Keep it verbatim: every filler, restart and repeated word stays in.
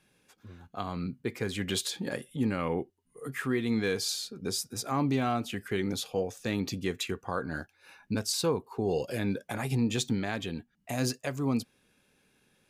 mm. um, because you're just, you know, creating this, this, this ambiance, you're creating this whole thing to give to your partner. And that's so cool. And, and I can just imagine as everyone's